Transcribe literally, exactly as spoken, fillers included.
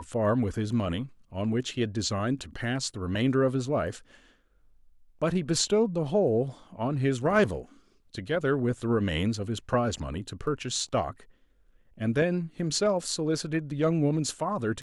farm with his money, on which he had designed to pass the remainder of his life, but he bestowed the whole on his rival, together with the remains of his prize money to purchase stock, and then himself solicited the young woman's father to